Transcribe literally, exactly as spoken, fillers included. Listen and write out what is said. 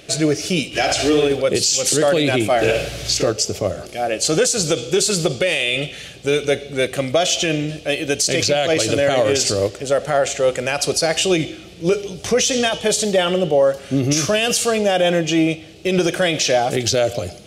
to do with heat. That's really what's, it's what's starting that fire. That starts the fire. Got it. So this is the this is the bang, the the, the combustion uh, that's taking exactly, place in the there power is, stroke. is our power stroke, and that's what's actually pushing that piston down in the bore, mm-hmm. transferring that energy into the crankshaft. Exactly.